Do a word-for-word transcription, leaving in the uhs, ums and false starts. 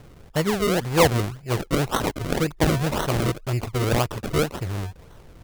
Everyone at Reading was urged to take down his sign and to go out to talk to him.